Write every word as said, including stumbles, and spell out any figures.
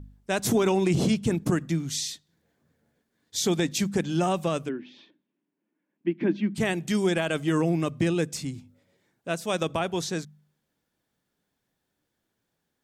That's what only He can produce, so that you could love others, because you can't do it out of your own ability. That's why the Bible says,